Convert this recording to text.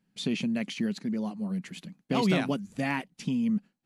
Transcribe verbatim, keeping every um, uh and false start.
conversation next year, it's going to be a lot more interesting based oh, yeah. on what that team